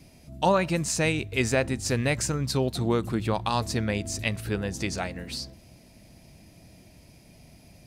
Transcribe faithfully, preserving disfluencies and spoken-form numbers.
All I can say is that it's an excellent tool to work with your art teammates and freelance designers.